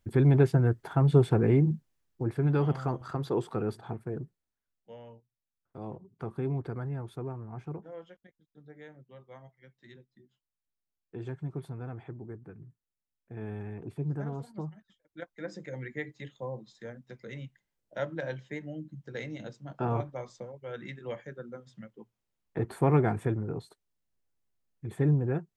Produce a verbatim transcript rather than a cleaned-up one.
الفيلم ده سنة خمسة وسبعين، والفيلم ده واخد خم... اه. خمسة أوسكار يا اسطى حرفيا. واو. اه تقييمه تمانية وسبعة من عشرة. لا، هو جاك نيكلسون ده جامد برضه، عمل حاجات تقيلة كتير. جاك نيكولسون ده أنا بحبه جدا. آه الفيلم بس ده أنا بقى يا بصراحة ما اسطى. سمعتش أفلام كلاسيك أمريكية كتير خالص، يعني أنت تلاقيني قبل ألفين ممكن تلاقيني أسماء اه تعدى على الصوابع الإيد الواحدة اللي أنا سمعته. اتفرج على الفيلم ده يا اسطى. الفيلم ده